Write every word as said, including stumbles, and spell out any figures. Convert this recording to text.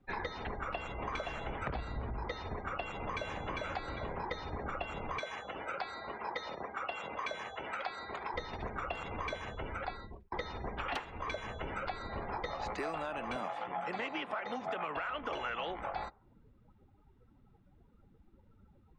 Still not enough. And maybe if I moved them around a little.